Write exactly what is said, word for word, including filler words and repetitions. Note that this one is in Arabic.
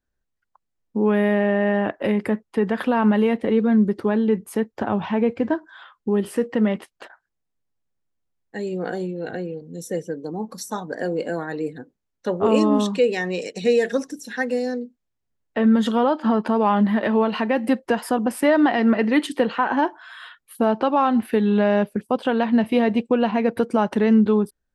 وكانت داخلة عملية تقريبا بتولد ست أو حاجة كده، والست ماتت. ايوه ايوه ايوه، يا ساتر، ده موقف صعب قوي قوي عليها. طب وايه اه، المشكله؟ يعني هي غلطت في حاجه يعني؟ مش غلطها طبعا، ه- هو الحاجات دي بتحصل، بس هي ما ما قدرتش تلحقها. فطبعا في ال- في الفترة اللي احنا فيها دي كل حاجة بتطلع ترند